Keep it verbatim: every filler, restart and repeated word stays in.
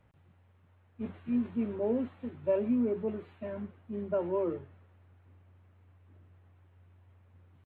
It is the most valuable stamp in the world.